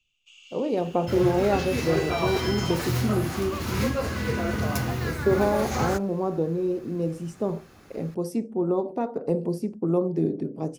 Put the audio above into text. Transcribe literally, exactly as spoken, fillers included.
Oui, en partenariat avec des réseaux ou des petits métiers qui seront à un moment donné inexistants. Impossible pour l'homme, pas impossible pour l'homme de, de pratiquer.